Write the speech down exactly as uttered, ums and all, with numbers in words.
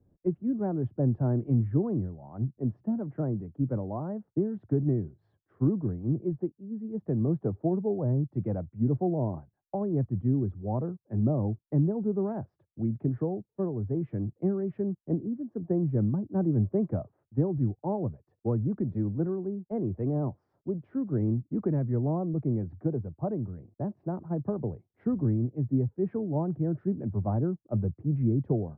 If you'd rather spend time enjoying your lawn instead of trying to keep it alive, there's good news. TruGreen is the easiest and most affordable way to get a beautiful lawn. All you have to do is water and mow, and they'll do the rest. Weed control, fertilization, aeration, and even some things you might not even think of. They'll do all of it, while you can do literally anything else. With TruGreen, you can have your lawn looking as good as a putting green. That's not hyperbole. TruGreen is the official lawn care treatment provider of the P G A Tour.